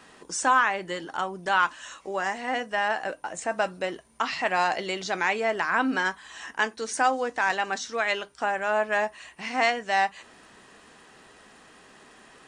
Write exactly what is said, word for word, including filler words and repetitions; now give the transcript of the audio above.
صاعد الأوضاع، وهذا سبب بالأحرى للجمعية العامة أن تصوت على مشروع القرار هذا